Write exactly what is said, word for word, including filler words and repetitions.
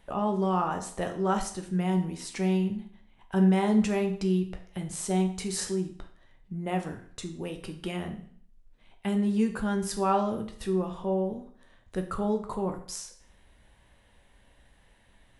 all laws that lust of man restrain, a man drank deep and sank to sleep, never to wake again. And the Yukon swallowed through a hole the cold corpse